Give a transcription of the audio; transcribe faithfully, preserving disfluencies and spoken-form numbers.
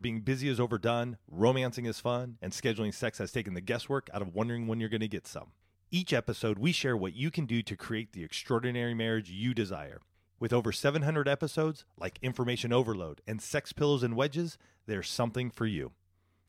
Being busy is overdone, romancing is fun, and scheduling sex has taken the guesswork out of wondering when you're going to get some. Each episode, we share what you can do to create the extraordinary marriage you desire. With over seven hundred episodes, like Information Overload and Sex Pillows and Wedges, there's something for you.